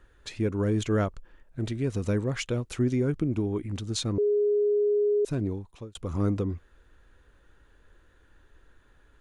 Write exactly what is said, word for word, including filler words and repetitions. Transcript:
He had raised her up, and together they rushed out through the open door into the sun. Nathaniel close behind them.